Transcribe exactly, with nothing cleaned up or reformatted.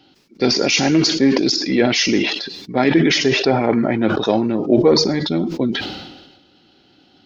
Das Erscheinungsbild ist eher schlicht. Beide Geschlechter haben eine braune Oberseite und